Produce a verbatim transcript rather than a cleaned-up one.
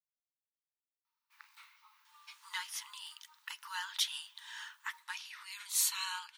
Wnaethon ni ei gweld hi ac mae hi wir yn sâl